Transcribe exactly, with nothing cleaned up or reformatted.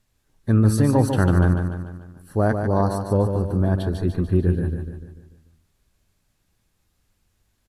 In the singles tournament, Fleck lost both of the matches he competed in.